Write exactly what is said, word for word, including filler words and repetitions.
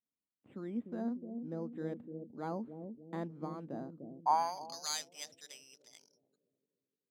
Teresa, Mildred, Ralph, and Vonda all arrived yesterday evening.